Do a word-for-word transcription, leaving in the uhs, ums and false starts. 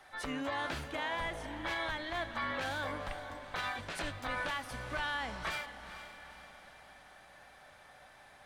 To all the guys who know I love you, love, it took me by surprise.